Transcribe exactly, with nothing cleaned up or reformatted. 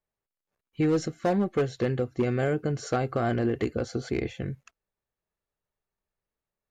He was a former president of the American Psychoanalytic Association.